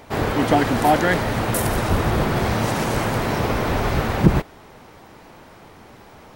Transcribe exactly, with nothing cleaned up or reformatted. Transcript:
We'll try the compadre.